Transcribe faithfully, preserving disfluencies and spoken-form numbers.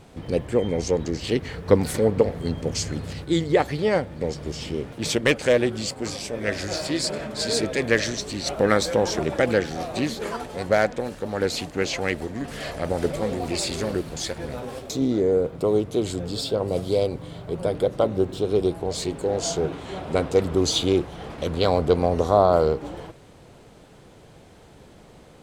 nature dans un dossier comme fondant une poursuite. Il n'y a rien dans ce dossier. Il se mettrait à la disposition de la justice si c'était de la justice. Pour l'instant, ce n'est pas de la justice. On va attendre comment la situation évolue avant de prendre une décision le concernant. Si euh, l'autorité judiciaire malienne est incapable de tirer les conséquences d'un tel dossier, eh bien on demandera... Euh,